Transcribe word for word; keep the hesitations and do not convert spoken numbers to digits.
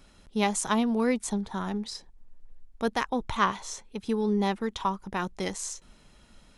Yes, I am worried sometimes, but that will pass if you will never talk about this.